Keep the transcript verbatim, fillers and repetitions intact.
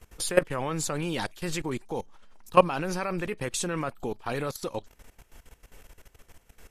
바이러스의 병원성이 약해지고 있고 더 많은 사람들이 백신을 맞고 바이러스 억